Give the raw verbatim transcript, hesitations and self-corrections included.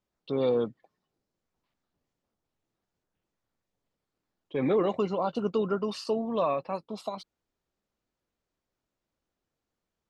对。对，没有人会说：“啊，这个豆汁儿都馊了，它都发